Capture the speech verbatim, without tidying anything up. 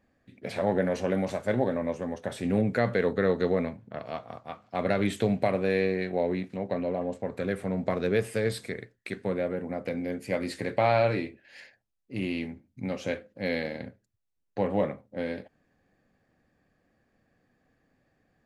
Es algo que no solemos hacer porque no nos vemos casi nunca, pero creo que, bueno, a- a- a- habrá visto un par de, o oí, ¿no? Cuando hablamos por teléfono un par de veces que, que puede haber una tendencia a discrepar y, y no sé, eh, pues bueno, eh,